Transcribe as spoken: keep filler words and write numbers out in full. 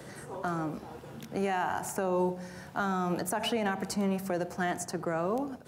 Um, yeah, so um, it's actually an opportunity for the plants to grow